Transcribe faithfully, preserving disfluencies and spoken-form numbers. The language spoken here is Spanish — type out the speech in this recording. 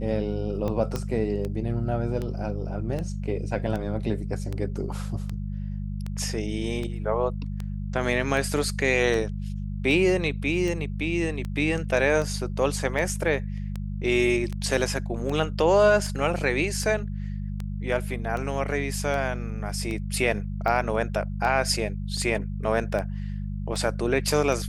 el, los vatos que vienen una vez al, al, al mes que sacan la misma calificación que tú. Sí, y luego también hay maestros que piden y piden y piden y piden tareas todo el semestre y se les acumulan todas, no las revisan y al final no revisan así cien, ah, noventa, ah, cien, cien, noventa. O sea, tú le echas las